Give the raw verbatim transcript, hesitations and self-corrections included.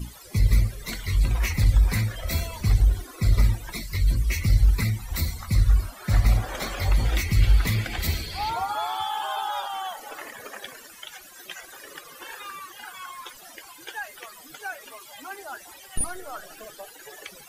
何がある？